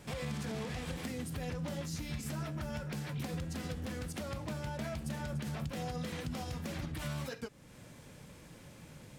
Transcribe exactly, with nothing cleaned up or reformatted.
Hey Joe, everything's better when she's around. Can't wait till the parents go out of town. I fell in love with a girl at the